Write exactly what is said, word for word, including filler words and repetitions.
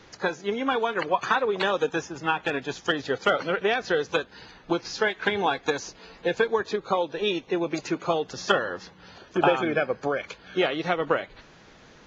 because you might wonder, well, how do we know that this is not going to just freeze your throat? And the answer is that with straight cream like this, if it were too cold to eat, it would be too cold to serve. So basically um, you'd have a brick. Yeah, you'd have a brick.